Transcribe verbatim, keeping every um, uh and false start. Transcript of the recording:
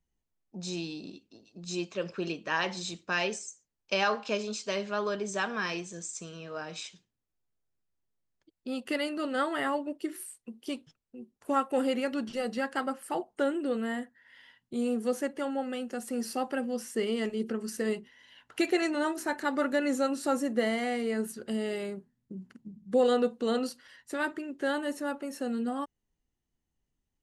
de, de tranquilidade, de paz, é algo que a gente deve valorizar mais, assim, eu acho. E querendo ou não, é algo que, que com a correria do dia a dia acaba faltando, né? E você ter um momento assim só para você ali, para você. Porque querendo ou não, você acaba organizando suas ideias, é, bolando planos. Você vai pintando e você vai pensando,